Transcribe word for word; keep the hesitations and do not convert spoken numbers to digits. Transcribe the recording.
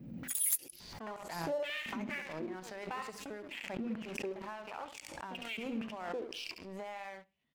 Uh, five people, you know, so it was this group, like, we have uh, B Corp, they're